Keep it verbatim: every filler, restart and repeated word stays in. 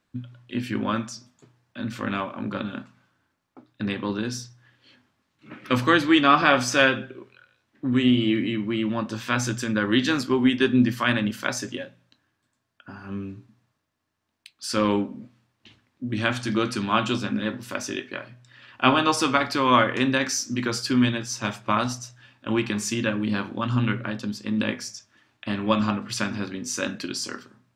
if you want, and for now I'm gonna enable this. Of course, we now have said we we want the facets in the regions, but we didn't define any facet yet. Um, so we have to go to modules and enable facet A P I. I went also back to our index because two minutes have passed, and we can see that we have one hundred items indexed and one hundred percent has been sent to the server.